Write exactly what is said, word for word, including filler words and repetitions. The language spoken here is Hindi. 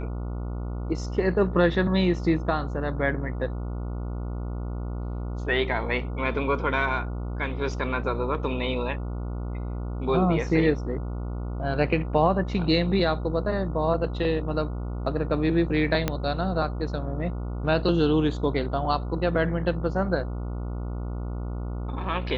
इसके तो प्रश्न में इस चीज का आंसर है बैडमिंटन। सही कहा भाई, मैं तुमको थोड़ा कंफ्यूज करना चाहता था, तुम नहीं हुए, बोल हाँ दिया सही। सीरियसली रैकेट बहुत अच्छी गेम भी, आपको पता है बहुत अच्छे, मतलब अगर कभी भी फ्री टाइम होता है ना रात के समय में, मैं तो जरूर इसको खेलता हूँ। आपको क्या बैडमिंटन पसंद है? हाँ